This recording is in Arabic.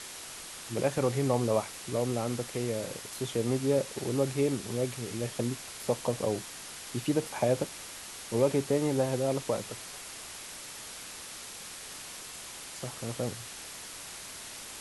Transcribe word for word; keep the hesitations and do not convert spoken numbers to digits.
من الآخر وجهين لعملة واحدة. العملة عندك هي السوشيال ميديا، والوجهين الوجه اللي هيخليك تثقف أو يفيدك في حياتك، والوجه التاني اللي هيضيع لك وقتك. صح، أنا فاهم.